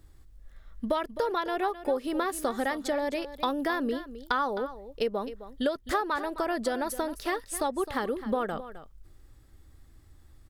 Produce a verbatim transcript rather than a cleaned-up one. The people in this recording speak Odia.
ବର୍ତ୍ତମାନର କୋହିମା ସହରାଞ୍ଚଳରେ ଅଙ୍ଗାମୀ, ଆଓ ଏବଂ ଲୋଥାମାନଙ୍କର ଜନସଂଖ୍ୟା ସବୁଠାରୁ ବଡ଼ ।